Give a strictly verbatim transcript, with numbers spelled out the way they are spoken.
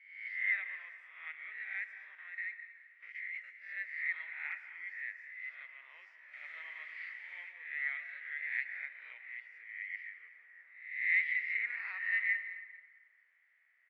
Welche Themen haben denn jetzt